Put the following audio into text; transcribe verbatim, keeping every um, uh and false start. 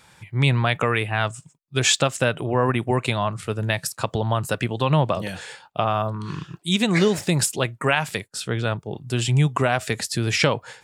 me and Mike already have, there's stuff that we're already working on for the next couple of months that people don't know about. Yeah. Um, even little things like graphics, for example. There's new graphics to the show.